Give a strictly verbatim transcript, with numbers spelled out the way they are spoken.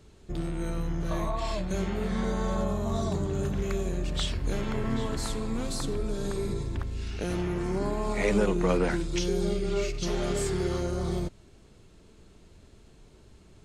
Aime-moi dans la neige, aime-moi sous le soleil, aime-moi. Hey, little brother.